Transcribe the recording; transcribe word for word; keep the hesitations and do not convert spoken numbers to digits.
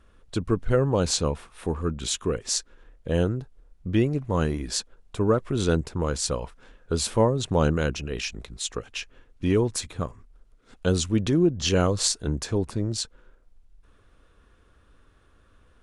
to prepare myself for her disgrace, and, being at my ease, to represent to myself, as far as my imagination can stretch, the ill to come, as we do at jousts and tiltings,